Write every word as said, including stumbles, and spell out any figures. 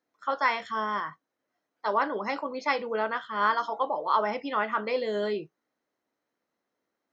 เข้าใจค่ะ แต่ว่าหนูให้คุณวิชัยดูแล้วนะคะ แล้วเขาก็บอกว่าเอาไว้ให้พี่น้อยทำได้เลย